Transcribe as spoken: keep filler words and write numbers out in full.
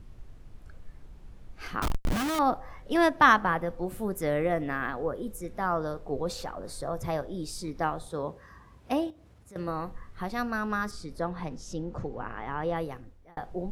好，然后因为爸爸的不负责任啊，我一直到了国小的时候才有意识到说，哎，怎么好像妈妈始终很辛苦啊，然后要养呃我